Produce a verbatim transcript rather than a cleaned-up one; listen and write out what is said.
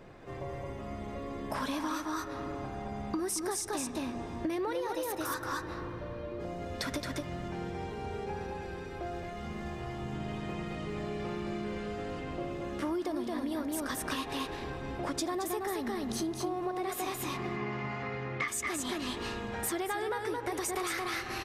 これはもしかしてメモリアですか？とてとてボイドの闇を近づけてこちらの世界に均衡をもたらす。確かにそれがうまくいったとしたら